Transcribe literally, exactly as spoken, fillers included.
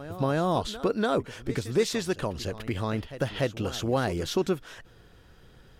my arse. But no, because this is the concept behind the headless way, a sort of